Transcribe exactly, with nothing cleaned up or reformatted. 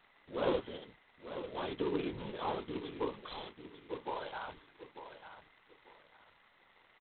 Well then, well, why do we need all these books?